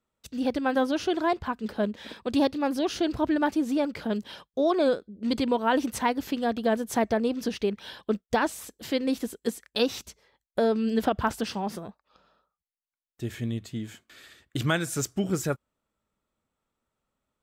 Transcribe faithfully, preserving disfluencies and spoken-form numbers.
Die hätte man da so schön reinpacken können. Und die hätte man so schön problematisieren können, ohne mit dem moralischen Zeigefinger die ganze Zeit daneben zu stehen. Und das, finde ich, das ist echt ähm, eine verpasste Chance. Definitiv. Ich meine, das Buch ist ja